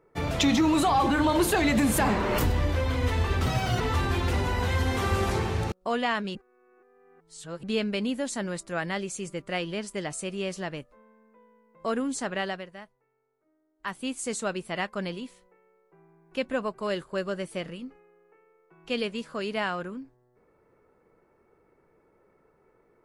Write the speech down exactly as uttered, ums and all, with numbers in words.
Çocuğumuzu aldırmamı söyledin sen. Hola amigos. Bienvenidos a nuestro análisis de trailers de la serie Slavet. Orun sabrá la verdad. ¿Aziz se suavizará con Elif? ¿Qué provocó el juego de Zerrin? ¿Qué le dijo Ira a Orun?